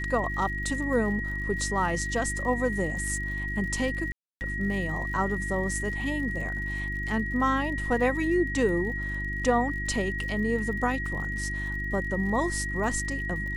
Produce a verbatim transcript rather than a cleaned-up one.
Go up to the room which lies just over this, and take a coat of mail out of those that hang there. And mind, whatever you do, don't take any of the bright ones, but the most rusty of